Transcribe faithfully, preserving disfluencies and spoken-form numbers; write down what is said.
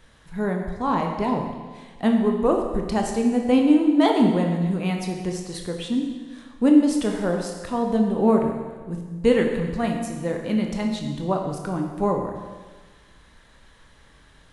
her implied doubt, and were both protesting that they knew many women who answered this description, when Mister Hurst called them to order, with bitter complaints of their inattention to what was going forward.